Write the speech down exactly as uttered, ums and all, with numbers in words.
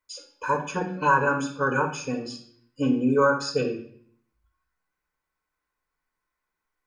Patrick Adams Productions in New York City.